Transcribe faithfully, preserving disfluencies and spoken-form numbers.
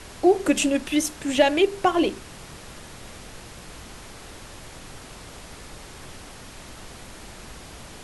Ou que tu ne puisses plus jamais parler.